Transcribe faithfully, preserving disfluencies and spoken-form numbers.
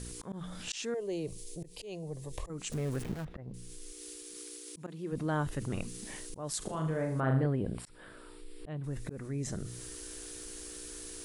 Oh, surely the king would have reproached me with nothing. But he would laugh at me while squandering my millions, and with good reason.